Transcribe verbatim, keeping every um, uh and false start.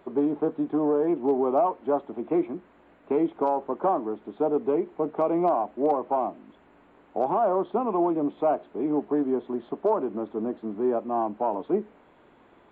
The B fifty-two raids were without justification. Case called for Congress to set a date for cutting off war funds. Ohio Senator William Saxby, who previously supported Mister Nixon's Vietnam policy,